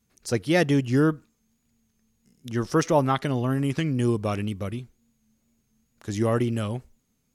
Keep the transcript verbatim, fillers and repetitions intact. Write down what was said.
It's like, yeah, dude, you're, you're first of all not going to learn anything new about anybody because you already know.